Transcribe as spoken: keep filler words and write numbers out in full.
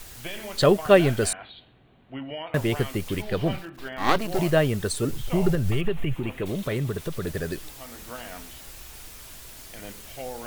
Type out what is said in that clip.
சவுக்கா என்ற வேகத்தை குறிக்கவும் ஆதிதுரிதா என்ற சொல் கூடுதல் வேகத்தை குறிக்கவும் பயன்படுத்தப்படுகிறது.